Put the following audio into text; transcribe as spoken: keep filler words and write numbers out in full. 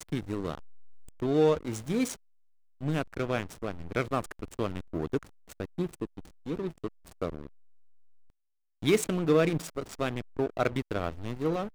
все дела, то здесь мы открываем с вами Гражданский процессуальный кодекс, статьи сто тридцать один, сто тридцать два. Если мы говорим с вами про арбитражные дела,